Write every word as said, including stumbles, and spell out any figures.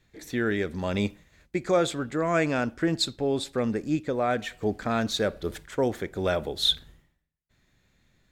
theory of money because we're drawing on principles from the ecological concept of trophic levels.